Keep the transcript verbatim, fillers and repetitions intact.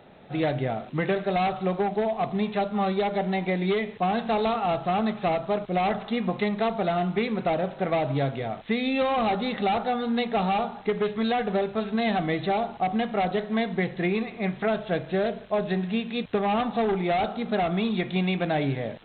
दिया गया। Middle class लोगों को अपनी छत मुहैया करने के लिए पाँच साल आसान इकसात पर प्लाट्स की बुकिंग का प्लान भी मुतारफ करवा दिया गया। सीईओ हाजी इखलाक अहमद ने कहा कि बिस्मिल्लाह डेवलपर्स ने हमेशा अपने प्रोजेक्ट में बेहतरीन इंफ्रास्ट्रक्चर और जिंदगी की तमाम सहूलियात की फराहमी यकीनी बनाई है।